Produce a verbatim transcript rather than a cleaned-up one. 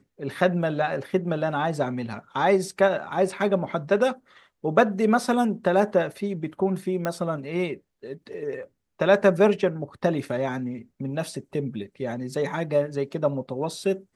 الخدمه اللي الخدمه اللي انا عايز اعملها، عايز ك... عايز حاجه محدده، وبدي مثلا ثلاثه في بتكون في مثلا ايه ثلاثه فيرجن مختلفه يعني من نفس التمبلت، يعني زي حاجه زي كده متوسط